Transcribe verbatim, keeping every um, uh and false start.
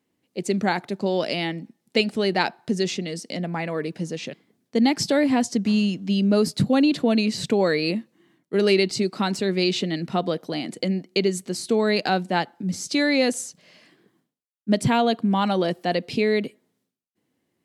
it's impractical, and thankfully that position is in a minority position. The next story has to be the most twenty twenty story related to conservation and public lands. And it is the story of that mysterious metallic monolith that appeared